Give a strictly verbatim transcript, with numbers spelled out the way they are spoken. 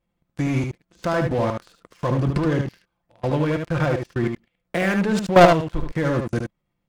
the sidewalks from the bridge all the way up to High Street, and as well took care of the